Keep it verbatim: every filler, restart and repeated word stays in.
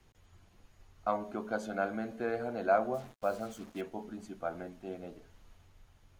Aunque ocasionalmente dejan el agua, pasan su tiempo principalmente en ella.